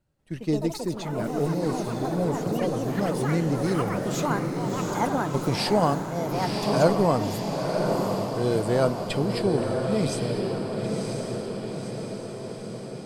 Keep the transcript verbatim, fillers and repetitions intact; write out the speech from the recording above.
Türkiye'deki seçimler o mu olsun, bu mu olsun falan bunlar önemli değil onlar. Şu an Erdoğan. Bakın şu an Erdoğan veya Çavuşoğlu neyse